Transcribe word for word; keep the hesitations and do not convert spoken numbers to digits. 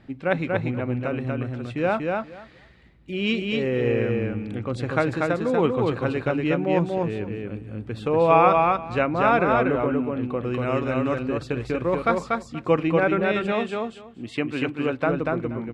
y trágicos, muy lamentables en nuestra ciudad. Y eh, el concejal César Lugo, el concejal de Cambiemos, eh, empezó a llamar, habló con, con el coordinador del norte, Sergio Rojas, y coordinaron ellos, y siempre yo estuve al tanto, porque